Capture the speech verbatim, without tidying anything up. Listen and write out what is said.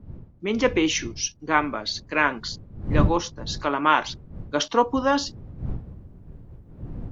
Menja peixos, gambes, crancs, llagostes, calamars, gastròpodes i algues.